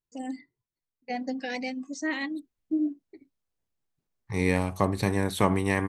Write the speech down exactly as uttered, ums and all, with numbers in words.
Tergantung keadaan perusahaan. Hmm. Iya, kalau misalnya suaminya